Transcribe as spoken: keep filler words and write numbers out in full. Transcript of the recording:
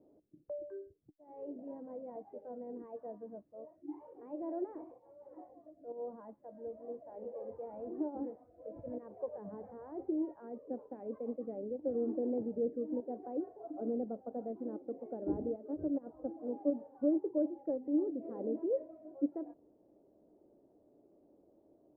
ये हमारी Ashifa ma'am hi कर दो सबको, हाय करो ना। तो आज सब लोग ने साड़ी पहन के आए हैं और जैसे मैंने आपको कहा था कि आज सब साड़ी पहन के जाएंगे, तो रूम पे मैं वीडियो शूट नहीं कर पाई और मैंने बप्पा का दर्शन आप लोग को करवा दिया था। तो मैं आप सब लोग को थोड़ी सी कोशिश करती हूँ दिखाने की कि सब